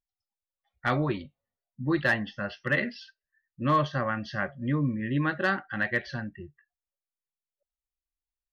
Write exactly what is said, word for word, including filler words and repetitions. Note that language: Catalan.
Avui, vuit anys després, no s'ha avançat ni un mil·límetre en aquest sentit.